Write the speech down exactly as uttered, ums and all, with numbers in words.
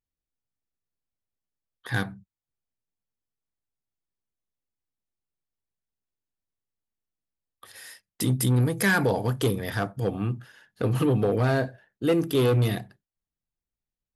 ครับจริงๆไม่กล้าบอกว่าเก่งเลยครับผมสมมติผมบอกว่าเล่นเกมเนี่ย